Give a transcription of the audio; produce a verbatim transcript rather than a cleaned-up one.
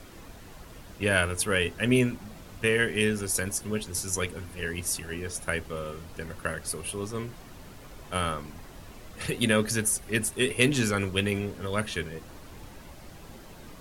Yeah, that's right. I mean, there is a sense in which this is like a very serious type of democratic socialism. Um, you know, because it's it's it hinges on winning an election. It